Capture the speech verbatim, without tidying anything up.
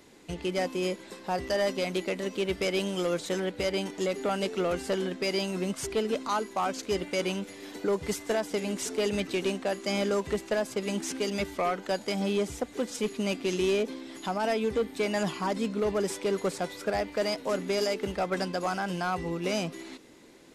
की जाती है। हर तरह के इंडिकेटर की repairing, load cell repairing, electronic load cell repairing, wing scale के ऑल पार्ट्स की रिपेयरिंग, लोग किस तरह से विंग स्केल में चीटिंग करते हैं, लोग किस तरह से विंग स्केल में फ्रॉड करते हैं, ये सब कुछ सीखने के लिए हमारा यूट्यूब चैनल हाजी ग्लोबल स्केल को सब्सक्राइब करें और बेल आइकन का बटन दबाना ना भूलें।